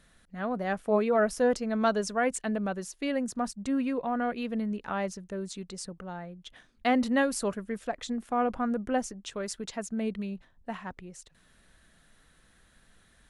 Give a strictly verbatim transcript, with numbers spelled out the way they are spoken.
Now, therefore, you are asserting a mother's rights, and a mother's feelings must do you honour even in the eyes of those you disoblige, and no sort of reflection fall upon the blessed choice which has made me the happiest.